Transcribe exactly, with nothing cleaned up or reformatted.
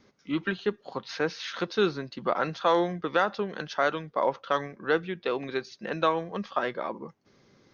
Übliche Prozessschritte sind die Beantragung, Bewertung, Entscheidung, Beauftragung, Review der umgesetzten Änderungen und Freigabe.